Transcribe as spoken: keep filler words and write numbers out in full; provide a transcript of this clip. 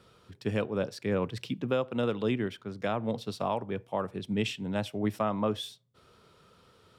to help with that scale. Just keep developing other leaders because God wants us all to be a part of his mission, and that's where we find most